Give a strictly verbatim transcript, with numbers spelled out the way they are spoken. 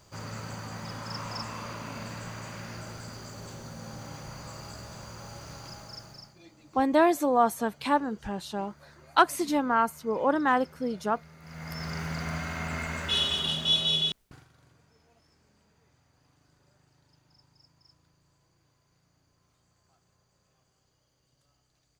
When there is a loss of cabin pressure, oxygen masks will automatically drop.